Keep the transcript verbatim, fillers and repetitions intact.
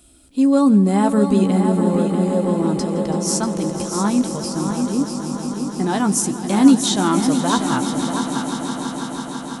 He will never be ever be able until he does something kind for somebody, and I don't see any chance of that happening.